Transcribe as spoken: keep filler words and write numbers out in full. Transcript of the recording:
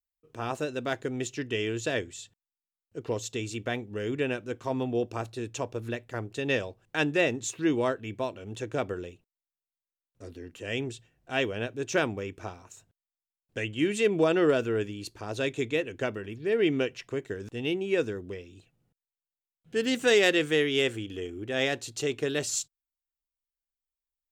The path at the back of Mister Dale's house, across Daisy Bank Road and up the common warpath to the top of Leckhampton Hill, and thence through Hartley Bottom to Cubberley. Other times I went up the tramway path. By using one or other of these paths I could get to Cubberley very much quicker than any other way. But if I had a very heavy load, I had to take a less